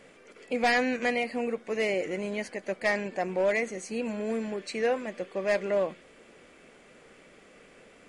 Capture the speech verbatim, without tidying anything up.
Iván maneja un grupo de, de niños que tocan tambores y así, muy muy chido, me tocó verlo